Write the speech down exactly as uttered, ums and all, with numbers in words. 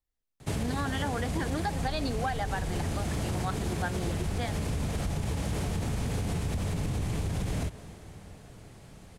No, no las volvés a... Nunca te salen igual aparte las cosas que como hace tu familia, ¿viste?